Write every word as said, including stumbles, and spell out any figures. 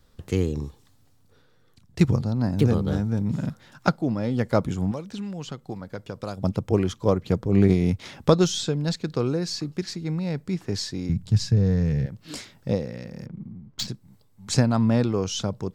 Τι... Τίποτα, ναι. Τίποτα. Δεν, δεν... Ακούμε για κάποιους βομβαρδισμούς, ακούμε κάποια πράγματα πολύ σκόρπια, πολύ... Πάντως, μιας και το λες, υπήρξε και μια επίθεση και σε, ε, σε, σε ένα μέλος από